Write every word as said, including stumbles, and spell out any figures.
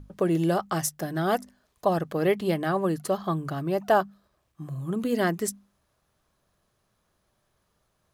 पडिल्लो आसतनाच कॉर्पोरेट येणावळीचो हंगाम येता म्हूण भिरांत दिसता.